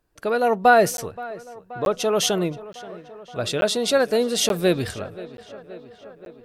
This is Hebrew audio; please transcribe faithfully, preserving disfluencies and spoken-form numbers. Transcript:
תקבל ארבע עשרה, בעוד שלוש שנים. והשאלה שנשאלת, האם זה שווה בכלל?